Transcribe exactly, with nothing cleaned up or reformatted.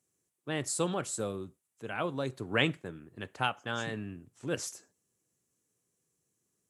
Man, it's so much so that I would like to rank them in a top nine list.